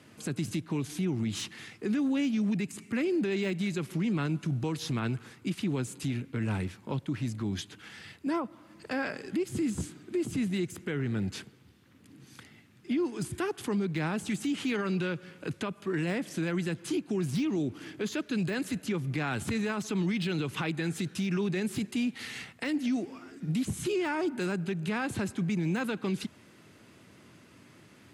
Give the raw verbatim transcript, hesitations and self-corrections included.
statistical theory, the way you would explain the ideas of Riemann to Boltzmann if he was still alive, or to his ghost. Now, uh, this is, this is the experiment. You start from a gas. You see here on the top left, there is a T equals zero, a certain density of gas. So there are some regions of high density, low density, and you decide that the gas has to be in another configuration.